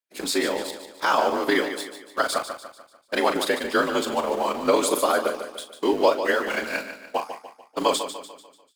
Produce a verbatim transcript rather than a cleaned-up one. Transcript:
Conceals. How reveals. Press up. Anyone who's taken Journalism one oh one knows the five buildings. Who, what, where, when, and why. The most